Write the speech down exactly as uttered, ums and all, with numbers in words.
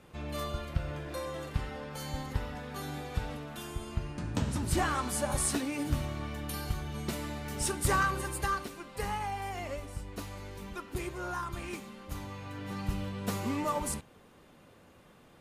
Sometimes I sleep, sometimes it's not for days. The people I meet always